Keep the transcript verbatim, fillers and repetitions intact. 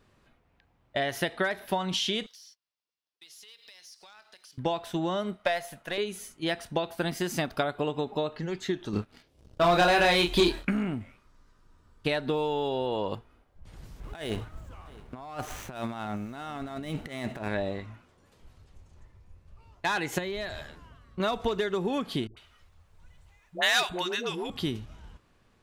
É, Secret Phone Cheats, P C, P S quatro, Xbox One, P S três e Xbox trezentos e sessenta. O cara colocou aqui no título. Então a galera aí que, que é do... Aí. Nossa, mano. Não, não, nem tenta, velho. Cara, isso aí é... Não é o poder do Hulk? É, o poder do Hulk.